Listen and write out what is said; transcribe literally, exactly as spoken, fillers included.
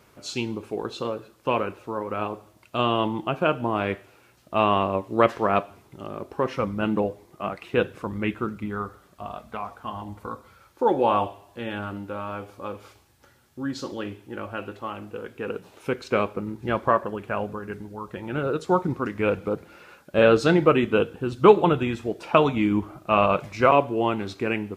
seen before, so I thought I'd throw it out. Um, I've had my uh, RepRap uh, Prussia Mendel uh, kit from Maker Gear dot com uh, for for a while, and uh, I've, I've recently, you know, had the time to get it fixed up and, you know, properly calibrated and working, and it's working pretty good. But as anybody that has built one of these will tell you, uh, job one is getting the